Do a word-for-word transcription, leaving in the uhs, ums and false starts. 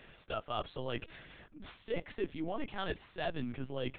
stuff up. So, like, six, if you want to count it seven, because, like,